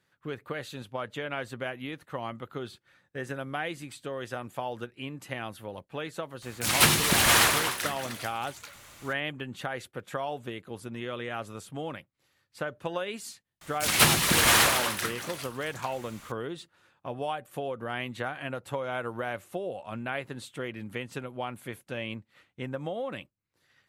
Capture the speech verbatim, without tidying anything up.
with questions by journos about youth crime because there's an amazing stories unfolded in Townsville. A police officers in hospital stolen cars rammed and chased patrol vehicles in the early hours of this morning. So police drove past three stolen vehicles, a red Holden Cruise, a white Ford Ranger and a Toyota RAV four on Nathan Street in Vincent at one fifteen in the morning.